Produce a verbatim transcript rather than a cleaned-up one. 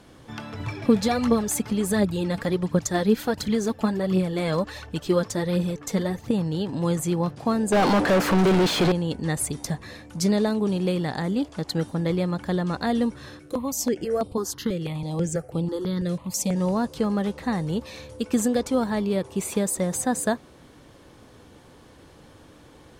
Hujambo msikilizaji na karibu kwa taarifa tulizokuandalia leo, ikiwa tarehe thelathini mwezi wa kwanza mwaka elfu mbili ishirini na sita. Jina langu ni Leila Ali na tumekuandalia makala maalum kuhusu iwapo Australia inaweza kuendelea na uhusiano wake wa Marekani ikizingatiwa hali ya kisiasa ya sasa,